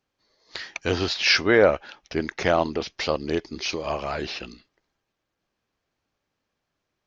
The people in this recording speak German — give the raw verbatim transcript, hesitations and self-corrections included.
Es ist schwer, den Kern des Planeten zu erreichen.